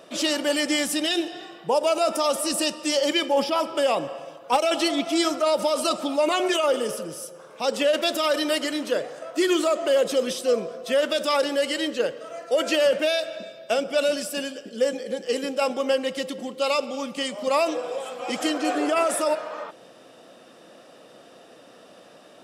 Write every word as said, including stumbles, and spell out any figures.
Büyükşehir Belediyesi'nin babana tahsis ettiği evi boşaltmayan, aracı iki yıl daha fazla kullanan bir ailesiniz. Ha C H P tarihine gelince, dil uzatmaya çalıştığım C H P tarihine gelince, o C H P emperyalistlerin elinden bu memleketi kurtaran, bu ülkeyi kuran, İkinci Dünya Savaşı